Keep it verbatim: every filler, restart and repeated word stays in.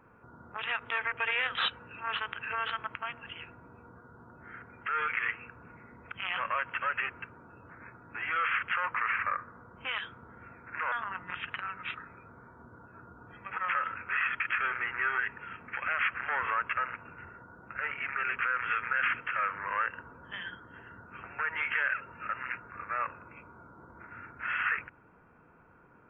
What happened to everybody else? Who was on the, who was on the plane with you? Bergie. Yeah. I, I did. You're a photographer? Yeah. No, no I'm a photographer. I'm a girl. This is between me and you. What happened was I done eighty milligrams of methadone, right? Yeah. And when you get um, about